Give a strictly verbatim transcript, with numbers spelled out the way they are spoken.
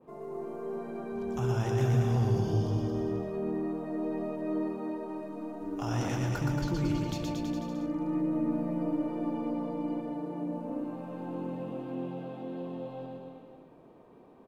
I am whole. I am complete.